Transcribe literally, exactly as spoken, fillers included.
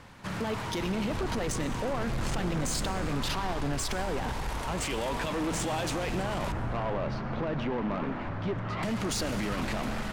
Like getting a hip replacement or funding a starving child in Australia. I feel all covered with flies right now. Call us. Pledge your money. Give ten percent of your income.